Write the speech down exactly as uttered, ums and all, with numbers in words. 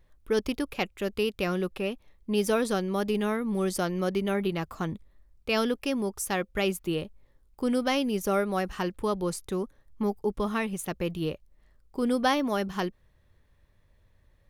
প্ৰতিটো ক্ষেত্ৰতেই তেওঁলোকে নিজৰ জন্মদিনৰ মোৰ জন্মদিনৰ দিনাখন তেওঁলোকে মোক ছাৰপ্ৰাইজ দিয়ে, কোনোবাই নিজৰ মই ভালপোৱা বস্তু মোক উপহাৰ হিচাপে দিয়ে, কোনোবাই মই ভাল